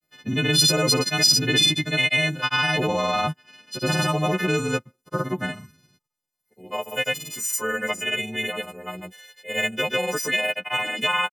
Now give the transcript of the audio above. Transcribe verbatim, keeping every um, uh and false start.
And don't forget, I'm not